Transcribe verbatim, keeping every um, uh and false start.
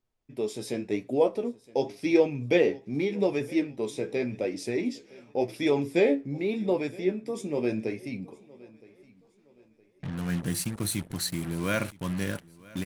sesenta y cuatro, opción B, mil novecientos setenta y seis, opción C, mil novecientos noventa y cinco. El noventa y cinco es imposible. Voy a responder